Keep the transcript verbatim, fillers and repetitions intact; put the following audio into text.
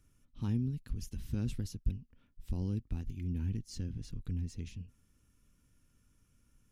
Heimlich was the first recipient, followed by the United Service Organization.